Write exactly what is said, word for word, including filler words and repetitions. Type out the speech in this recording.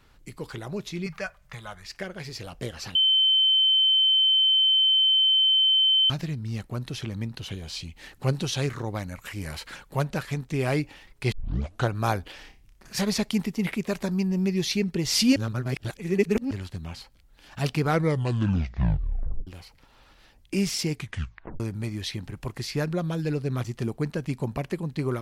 y coges la mochilita, te la descargas y se la pegas al... Madre mía, cuántos elementos hay así, cuántos hay roba energías, cuánta gente hay que busca el mal. ¿Sabes a quién te tienes que quitar también de en medio siempre? Siempre la malva de los demás. Al que va a hablar mal de los demás. Ese hay que quitarlo de en medio siempre, porque si habla mal de los demás y te lo cuenta a ti y comparte contigo la